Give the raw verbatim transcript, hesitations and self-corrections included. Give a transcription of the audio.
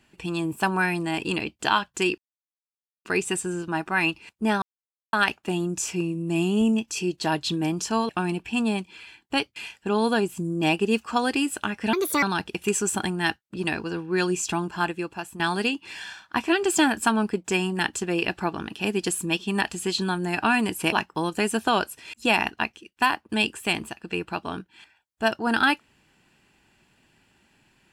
opinion somewhere in the, you know, dark, deep recesses of my brain. Now, like being too mean, too judgmental, own opinion, but but all those negative qualities, I could understand, like if this was something that, you know, was a really strong part of your personality, I could understand that someone could deem that to be a problem, okay? They're just making that decision on their own. It's it, like all of those are thoughts. Yeah, like that makes sense. That could be a problem. But when I